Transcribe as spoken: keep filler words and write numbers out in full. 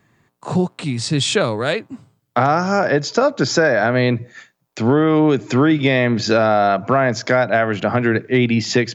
cookies his show, right? Uh, it's tough to say. I mean, through three games, uh, Brian Scott averaged one hundred eighty-six